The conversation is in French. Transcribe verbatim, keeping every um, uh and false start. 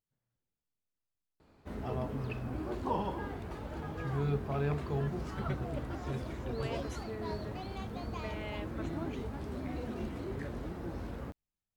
Alors, euh, tu veux parler un peu en bouche? Ouais, parce que ben, franchement, j'ai